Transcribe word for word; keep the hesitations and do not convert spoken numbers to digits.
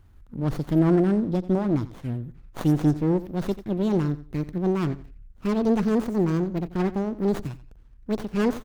Was the phenomenon yet more natural, since in truth was it a real life, that of a lamp, carried in the hands of a man with a paracle on his back, which hands